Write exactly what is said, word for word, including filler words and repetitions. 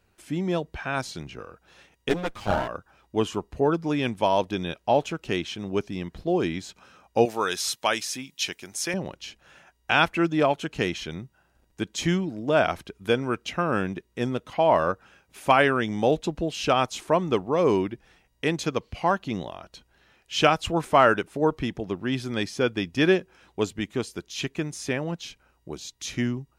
female passenger in the car was reportedly involved in an altercation with the employees over a spicy chicken sandwich. After the altercation, the two left, then returned in the car, firing multiple shots from the road into the parking lot. Shots were fired at four people. The reason they said they did it was because the chicken sandwich was too